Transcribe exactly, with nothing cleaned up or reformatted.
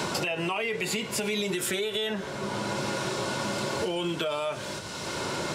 Der neue Besitzer will in die Ferien und äh,